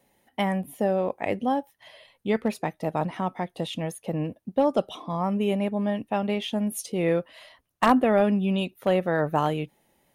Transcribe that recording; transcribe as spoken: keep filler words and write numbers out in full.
And so I'd love your perspective on how practitioners can build upon the enablement foundations to add their own unique flavor or value.